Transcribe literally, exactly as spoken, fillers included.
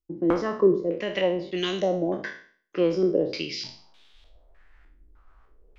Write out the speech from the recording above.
Defineix el concepte tradicional de mot, que és imprecís.